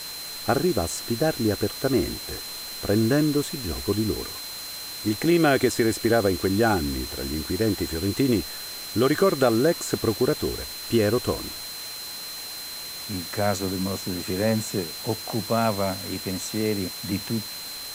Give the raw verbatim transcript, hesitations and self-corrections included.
arriva a sfidarli apertamente, prendendosi gioco di loro. Il clima che si respirava in quegli anni tra gli inquirenti fiorentini lo ricorda l'ex procuratore Piero Toni. Il caso del mostro di Firenze occupava i pensieri di tutti